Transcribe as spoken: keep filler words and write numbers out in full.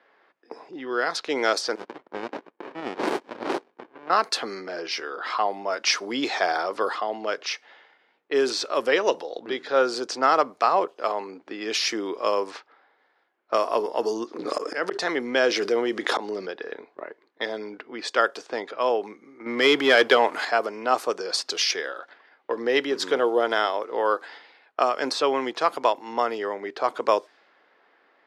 you were asking us in, not to measure how much we have or how much is available, because it's not about um, the issue of, uh, of, of every time we measure, then we become limited. Right. And we start to think, oh, maybe I don't have enough of this to share, or maybe it's mm-hmm. going to run out. Or uh, and so when we talk about money, or when we talk about